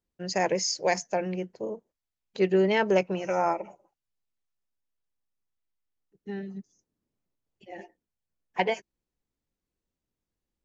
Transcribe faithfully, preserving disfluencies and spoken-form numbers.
series western gitu. Judulnya Black Mirror. Hmm. Ya. Ada